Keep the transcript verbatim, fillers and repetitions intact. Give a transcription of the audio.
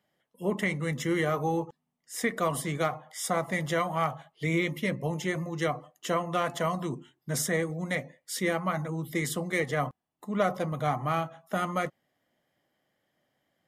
အိုးထိန်တွင်ကျေးရွာကိုစစ်ကောင်စီကစာသင်ကျောင်းအားလေယာဉ်ဖြင့်ဘုံကျဲမှုကြောင့်ကျောင်းသားကျောင်းသူ၂၀ဦးနဲ့ဆရာမ၂ဦးသေဆုံးခဲ့ကြောင်းကုလသမဂ္ဂမှသာမန်